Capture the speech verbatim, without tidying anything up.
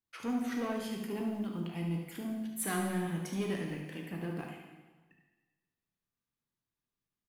Schrumpfschläuche, Klemmen und eine Crimpzange hat jeder Elektriker dabei.